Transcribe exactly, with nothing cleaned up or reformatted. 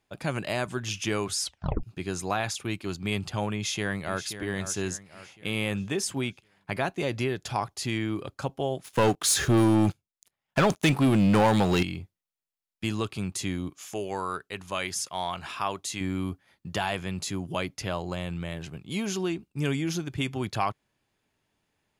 a kind of an average Joe's, because last week it was me and Tony sharing our experiences, sharing our, sharing our and this week I got the idea to talk to a couple folks who I don't think we would normally be looking to for advice on how to dive into whitetail land management. Usually, you know, usually the people we talk